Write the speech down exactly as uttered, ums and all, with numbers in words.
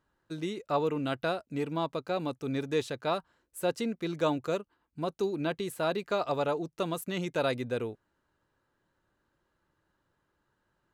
ಅಲ್ಲಿ ಅವರು ನಟ, ನಿರ್ಮಾಪಕ ಮತ್ತು ನಿರ್ದೇಶಕ ಸಚಿನ್ ಪಿಲ್ಗಾಂವ್ಕರ್ ಮತ್ತು ನಟಿ ಸಾರಿಕಾ ಅವರ ಉತ್ತಮ ಸ್ನೇಹಿತರಾಗಿದ್ದರು.